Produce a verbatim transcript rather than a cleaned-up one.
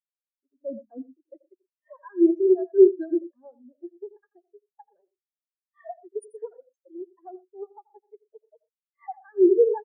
I'm using that to zoom out. I just felt like, I just felt like sitting out so hard. I'm using that